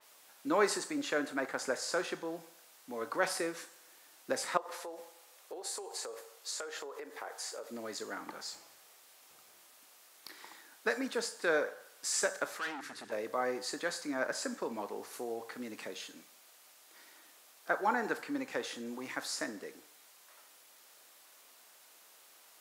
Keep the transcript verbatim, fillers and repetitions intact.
Noise has been shown to make us less sociable, more aggressive, less helpful, all sorts of social impacts of noise around us. Let me just uh, set a frame for today by suggesting a, a simple model for communication. At one end of communication, we have sending.